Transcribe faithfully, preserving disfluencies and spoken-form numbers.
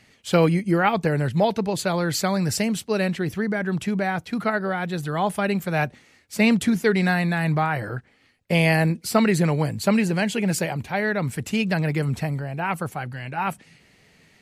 So you, you're out there and there's multiple sellers selling the same split entry, three bedroom, two bath, two car garages. They're all fighting for that same two thirty-nine nine buyer. And somebody's going to win. Somebody's eventually going to say, I'm tired, I'm fatigued, I'm going to give them ten grand off or five grand off.